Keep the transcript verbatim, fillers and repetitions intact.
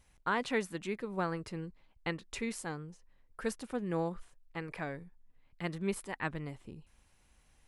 I chose the Duke of Wellington and two sons, Christopher North and Co., and Mister Abernethy.